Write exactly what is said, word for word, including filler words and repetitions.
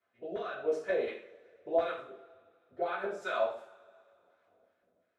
blood was paid. Blood of God himself